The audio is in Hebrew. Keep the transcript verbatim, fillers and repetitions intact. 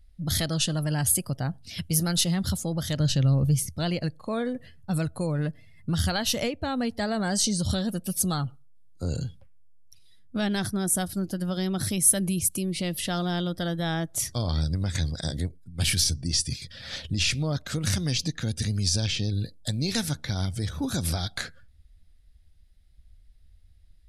בחדר שלה ולהעסיק אותה, בזמן שהם חפרו בחדר שלו, והיא סיפרה לי על כל, אבל כל, מחלה שאי פעם הייתה לה מאז שהיא זוכרת את עצמה. ואנחנו אספנו את הדברים הכי סדיסטיים שאפשר להעלות על הדעת. או, אני אומר לכם, משהו סדיסטי. לשמוע כל חמש דקות רמיזה של אני רווקה והוא רווק,